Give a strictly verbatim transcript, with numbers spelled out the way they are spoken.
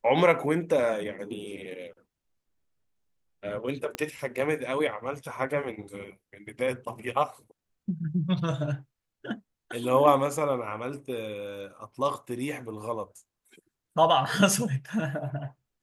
عمرك وانت يعني آه، وانت بتضحك جامد قوي عملت حاجة من من بداية الطبيعة؟ اللي هو مثلا عملت آه، اطلقت ريح بالغلط. طبعا حصلت.